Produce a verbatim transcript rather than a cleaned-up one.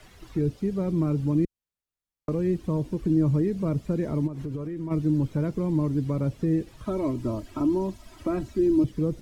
سیاسی و مرزبانی برای توافق نهایی بر سر علامتگذاری مرز مشترک را مورد بررسی قرار داد. اما بحث مشکلات